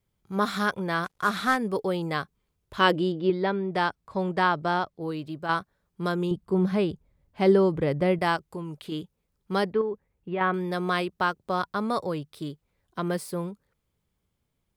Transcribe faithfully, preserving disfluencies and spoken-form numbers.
ꯃꯍꯥꯛꯅ ꯑꯍꯥꯟꯕ ꯑꯣꯏꯅ ꯐꯥꯒꯤꯒꯤ ꯂꯝꯗ ꯈꯣꯡꯗꯥꯕ ꯑꯣꯏꯔꯤꯕ ꯃꯃꯤ ꯀꯨꯝꯍꯩ ꯍꯦꯂꯣ ꯕ꯭ꯔꯗꯔꯗ ꯀꯨꯝꯈꯤ, ꯃꯗꯨ ꯌꯥꯝꯅ ꯃꯥꯏ ꯄꯥꯛꯄ ꯑꯃ ꯑꯣꯏꯈꯤ ꯑꯃꯁꯨꯡ